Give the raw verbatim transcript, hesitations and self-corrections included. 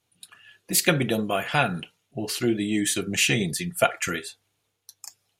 This can be done by hand or through the use of machines in factories.